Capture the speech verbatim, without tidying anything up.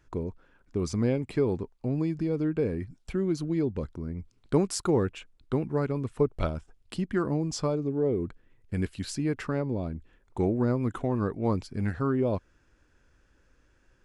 There was a man killed only the other day through his wheel buckling. Don't scorch, don't ride on the footpath, keep your own side of the road, and if you see a tram line, go round the corner at once and hurry off.